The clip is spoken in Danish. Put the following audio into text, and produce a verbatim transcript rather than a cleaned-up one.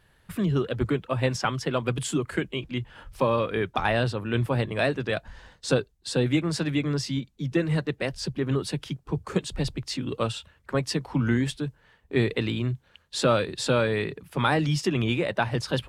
offentlighed er begyndt at have en samtale om, hvad betyder køn egentlig for øh, bias og lønforhandlinger og alt det der. Så, så i virkeligheden så er det virkelig at sige, at i den her debat, så bliver vi nødt til at kigge på kønsperspektivet også. Kommer ikke til at kunne løse det øh, alene. Så, så øh, for mig er ligestilling ikke, at der er halvtreds